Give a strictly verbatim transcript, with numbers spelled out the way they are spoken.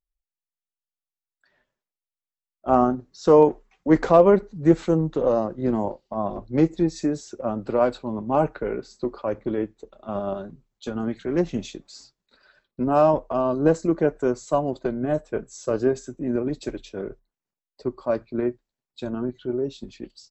And so we covered different, uh, you know, uh, matrices uh, derived from the markers to calculate uh, genomic relationships. Now, uh, let's look at the, some of the methods suggested in the literature to calculate genomic relationships.